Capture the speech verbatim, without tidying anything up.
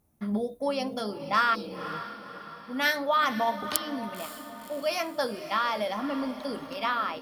บุ๊กกูยังตื่นได้เลยกูนั่งวาดบล็อกกิ้งอยู่เนี่ยกูก็ยังตื่นได้เลยแล้วทำไมมึงตื่นไม่ได้